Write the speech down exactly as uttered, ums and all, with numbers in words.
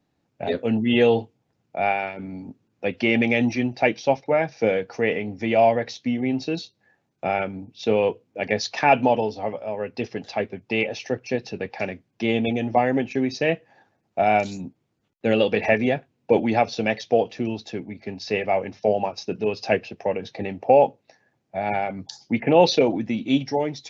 uh, yep. Unreal, um, like gaming engine type software for creating V R experiences. Um, so I guess C A D models are, are a different type of data structure to the kind of gaming environment, should we say. Um, they're a little bit heavier, but we have some export tools to we can save out in formats that those types of products can import. Um, we can also, with the eDrawings